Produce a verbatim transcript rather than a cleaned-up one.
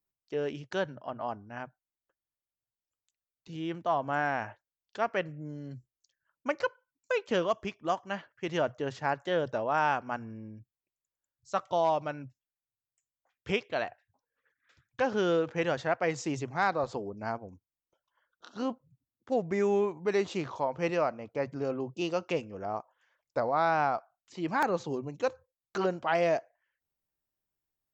เจอ Eagle อ่อน ๆ นะครับ ทีมต่อมาก็เป็น มันก็ไม่เชิงว่าพลิกล็อกนะ Patriots เจอ Chargers แต่ว่ามัน สกอร์มันพลิกอะแหละ ก็คือ Patriots ชนะไป สี่สิบห้าต่อศูนย์ นะครับผม คือผู้บิล เบเลชิกของ Patriots เนี่ย แกเรือรูกี้ก็เก่งอยู่แล้ว แต่ว่า สี่สิบห้าต่อศูนย์ มันก็เกินไปอะ